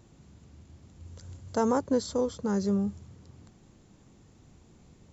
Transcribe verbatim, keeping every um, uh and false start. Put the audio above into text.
томатный соус на зиму